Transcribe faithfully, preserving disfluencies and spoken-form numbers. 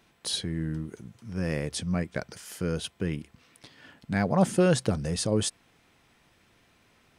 to there to make that the first beat. Now when I first done this, I was